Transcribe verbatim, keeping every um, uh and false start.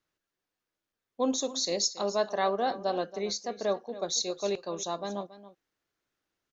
Un succés el va traure de la trista preocupació que li causaven el